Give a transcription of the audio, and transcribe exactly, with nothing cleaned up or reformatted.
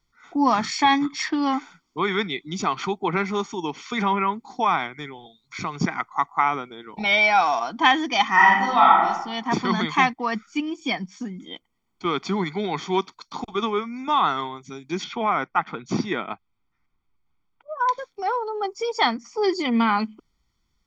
过山车。我以为你你想说过山车速度非常非常快，那种上下夸夸的那种。没有，它是给孩子玩的，所以它不能太过惊险刺激。对，结果你跟我说特别特别慢，我操，你这说话大喘气啊！对啊，就没有那么惊险刺激嘛。